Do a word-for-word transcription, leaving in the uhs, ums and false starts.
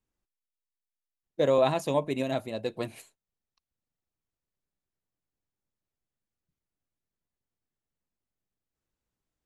Pero, ajá, son opiniones a final de cuentas.